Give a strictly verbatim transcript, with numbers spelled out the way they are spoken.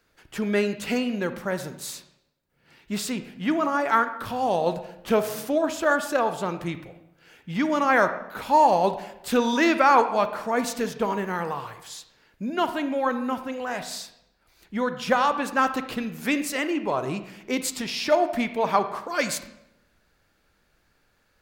to maintain their presence. You see, you and I aren't called to force ourselves on people. You and I are called to live out what Christ has done in our lives. Nothing more and nothing less. Your job is not to convince anybody. It's to show people how Christ